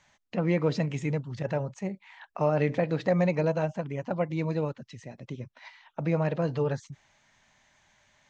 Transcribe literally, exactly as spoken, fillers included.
तब ये क्वेश्चन किसी ने पूछा था मुझसे, और इनफैक्ट उस टाइम मैंने गलत आंसर दिया था, बट ये मुझे बहुत अच्छे से याद है, ठीक है। अभी हमारे पास दो रस्सी,